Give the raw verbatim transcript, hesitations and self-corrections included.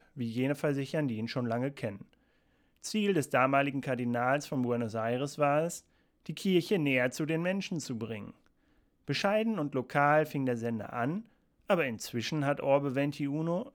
wie jene versichern, die ihn schon lange kennen. Ziel des damaligen Kardinals von Buenos Aires war es, die Kirche näher zu den Menschen zu bringen. Bescheiden und lokal fing der Sender an, aber inzwischen hat Orbe veintiuno